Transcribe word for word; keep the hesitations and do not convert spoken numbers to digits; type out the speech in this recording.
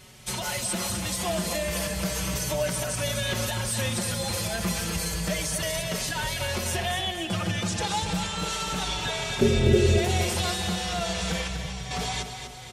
Weiß auch nicht wohin, wo ist das Leben, das ich suche. Ich sehe keinen Sinn und ich komme nicht.